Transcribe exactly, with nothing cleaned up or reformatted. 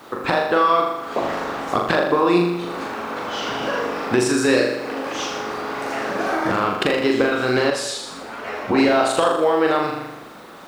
A pet dog, a pet bully, this is it. Um, can't get better than this. We uh, start warming them